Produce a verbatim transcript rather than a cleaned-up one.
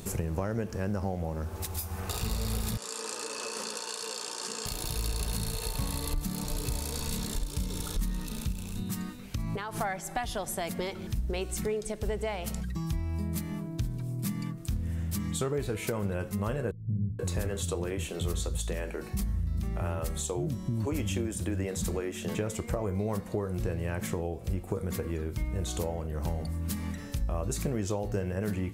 for the environment and the homeowner. Now for our special segment, Mate's Green Tip of the Day. Surveys have shown that nine out of ten installations are substandard. Uh, so who you choose to do the installation just are probably more important than the actual equipment that you install in your home. Uh, this can result in energy